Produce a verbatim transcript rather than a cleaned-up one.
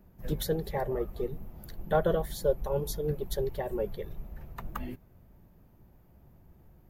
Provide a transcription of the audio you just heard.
Gibson Carmichael, daughter of Sir Thompson Gibson Carmichael.